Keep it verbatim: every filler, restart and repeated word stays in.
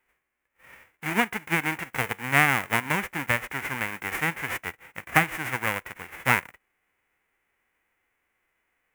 You want to get into gold now, while most investors remain disinterested and prices are relatively flat.